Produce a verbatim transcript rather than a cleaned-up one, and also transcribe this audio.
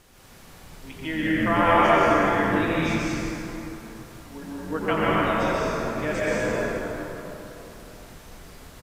We hear your cries, please. We're, we're coming. Yes,